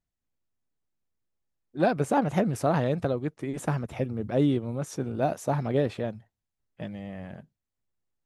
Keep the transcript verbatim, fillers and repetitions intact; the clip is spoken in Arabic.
لا بس احمد حلمي صراحه، يعني انت لو جبت ايه احمد حلمي باي ممثل، لا صح ما جاش يعني. يعني